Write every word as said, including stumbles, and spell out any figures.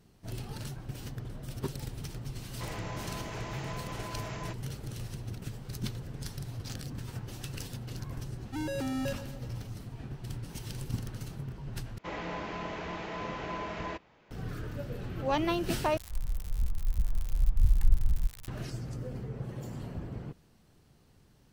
one ninety-five.